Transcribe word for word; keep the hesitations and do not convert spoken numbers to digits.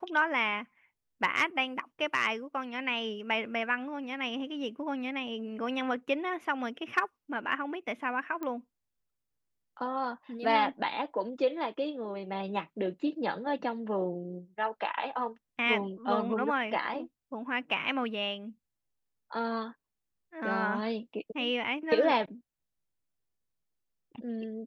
Khúc đó là bả đang đọc cái bài của con nhỏ này, bài bài văn của con nhỏ này hay cái gì của con nhỏ này, của nhân vật chính á, xong rồi cái khóc mà bả không biết tại sao bả khóc luôn. Ờ, Nhưng và mà bả cũng chính là cái người mà nhặt được chiếc nhẫn ở trong vườn rau cải không? à Vườn ờ, vườn vườn đúng rau rồi, cải. vườn hoa cải màu vàng. Ờ, Ờ, rồi, kiểu, hay vậy nó kiểu là ừm,